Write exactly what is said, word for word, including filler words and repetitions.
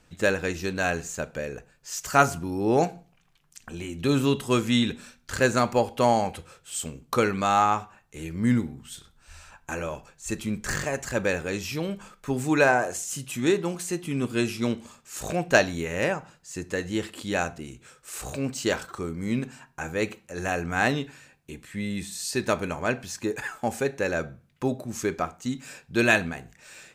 La capitale régionale s'appelle Strasbourg. Les deux autres villes très importantes sont Colmar et Mulhouse. Alors, c'est une très très belle région. Pour vous la situer, donc c'est une région frontalière, c'est-à-dire qu'il y a des frontières communes avec l'Allemagne. Et puis, c'est un peu normal puisque en fait, elle a beaucoup fait partie de l'Allemagne.